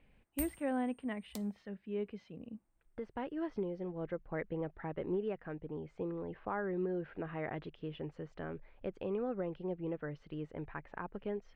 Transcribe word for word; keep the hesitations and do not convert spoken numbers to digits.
Here's Carolina Connections' Sophia Cassini. Despite U S News and World Report being a private media company seemingly far removed from the higher education system, its annual ranking of universities impacts applicants,